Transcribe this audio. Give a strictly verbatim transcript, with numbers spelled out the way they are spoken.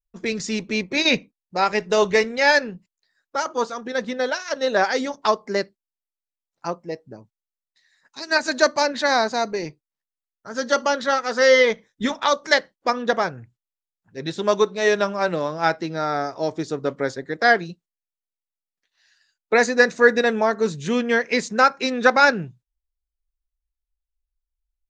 ping C P P. Bakit daw ganyan? Tapos, ang pinaghinalaan nila ay yung outlet. Outlet daw. Ah, nasa Japan siya, sabi. Nasa Japan siya kasi yung outlet pang Japan. Jadi sumagot ngayon ng ano, ang ating uh, Office of the Press Secretary. President Ferdinand Marcos Junior is not in Japan.